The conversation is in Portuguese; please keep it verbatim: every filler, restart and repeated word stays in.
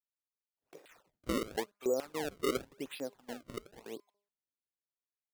O plano, eu lembro que tinha como